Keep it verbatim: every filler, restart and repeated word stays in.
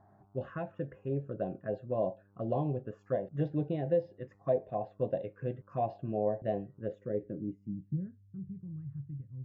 will have to pay for them as well, along with the strike. Just looking at this, it's quite possible that it could cost more than the strike that we see here. Some people might have to get over